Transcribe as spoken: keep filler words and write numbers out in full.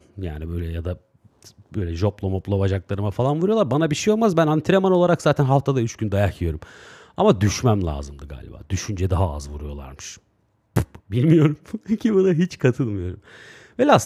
Yani böyle ya da böyle jopla mopla bacaklarıma falan vuruyorlar. Bana bir şey olmaz. Ben antrenman olarak zaten haftada üç gün dayak yiyorum. Ama düşmem lazımdı galiba. Düşünce daha az vuruyorlarmış. Bilmiyorum. Ki buna hiç katılmıyorum. Velhasıl